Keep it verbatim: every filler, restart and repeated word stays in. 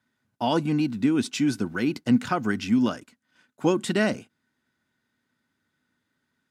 All you need to do is choose the rate and coverage you like. Quote today.